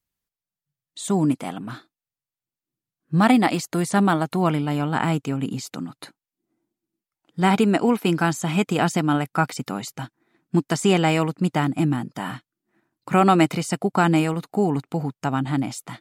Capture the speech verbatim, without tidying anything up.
Suunnitelma. Marina istui samalla tuolilla, jolla äiti oli istunut. Lähdimme Ulfin kanssa heti asemalle kaksitoista, mutta siellä ei ollut mitään emäntää. Kronometrissä kukaan ei ollut kuullut puhuttavan hänestä.